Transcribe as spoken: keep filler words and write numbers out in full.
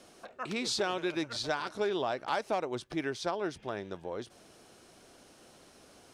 He sounded exactly like, I thought it was Peter Sellers playing the voice.